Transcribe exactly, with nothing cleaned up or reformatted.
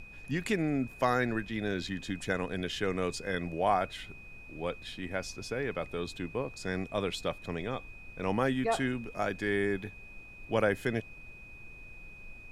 You can find Regina's YouTube channel in the show notes and watch what she has to say about those two books and other stuff coming up. And on my YouTube, yep. I did what I finished